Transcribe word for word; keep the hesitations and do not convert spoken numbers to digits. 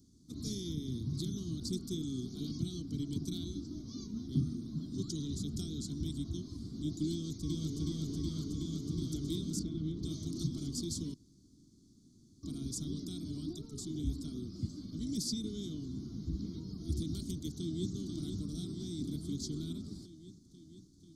Ya no existe el alambrado perimetral en muchos de los estadios en México, incluido este lado, este lado, este lado, este lado, este lado. También se han abierto las puertas para acceso para desagotar lo antes posible el estadio. A mí me sirve o, esta imagen que estoy viendo para acordarme y reflexionar